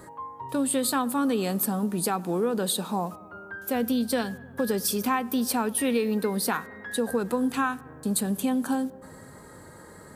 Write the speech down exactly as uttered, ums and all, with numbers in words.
洞穴上方的岩层比较薄弱的时候，在地震或者其他地壳剧烈运动下就会崩塌，形成天坑。